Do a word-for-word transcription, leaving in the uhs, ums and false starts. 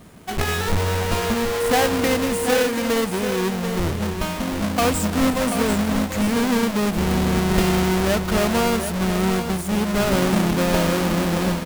Sen beni sevmedin, aşkımızın külleri yakamaz mı bizi böyle?